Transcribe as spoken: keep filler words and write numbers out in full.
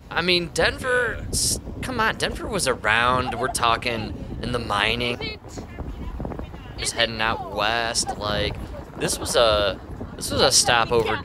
I mean, Denver, come on, Denver was around. We're talking in the mining, just heading out west. Like, this was a, this was a stopover